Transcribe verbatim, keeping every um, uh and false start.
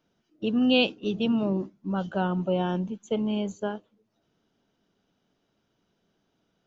imwe iri mu magambo yanditse neza